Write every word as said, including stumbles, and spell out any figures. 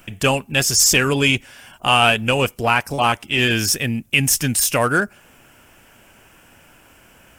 I don't necessarily uh, know if Blacklock is an instant starter.